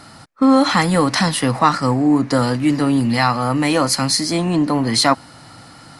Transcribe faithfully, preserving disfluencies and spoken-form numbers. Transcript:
喝含有碳水化合物的运动饮料而没有长时间运动的效果。